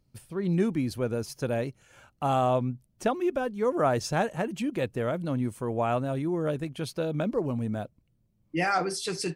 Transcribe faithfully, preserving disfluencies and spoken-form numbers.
three newbies with us today. Um, tell me about your rise. How, how did you get there? I've known you for a while now. You were, I think, just a member when we met. Yeah, I was just a